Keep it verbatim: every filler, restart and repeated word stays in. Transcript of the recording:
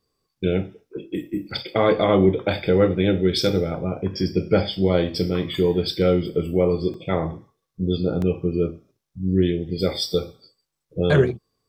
You know, it, it, I, I would echo everything everybody said about that. It is the best way to make sure this goes as well as it can and doesn't end up as a real disaster. Um, Eric,